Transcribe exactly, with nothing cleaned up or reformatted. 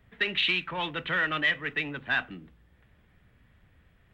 I think she called the turn on everything that's happened.